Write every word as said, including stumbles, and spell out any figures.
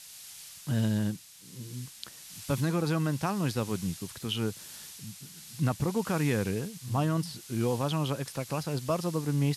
pewnego rodzaju mentalność zawodników, którzy na progu kariery, mając, i uważam, że Ekstraklasa jest bardzo dobrym miejscem